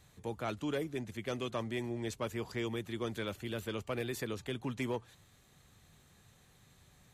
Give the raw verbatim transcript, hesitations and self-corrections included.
Poca altura, identificando también un espacio geométrico entre las filas de los paneles en los que el cultivo